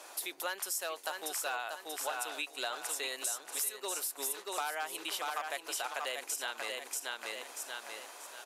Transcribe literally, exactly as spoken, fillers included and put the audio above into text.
We plan to sell tahuka once a week lang since we still go to school para hindi siya makapekto sa academics namin.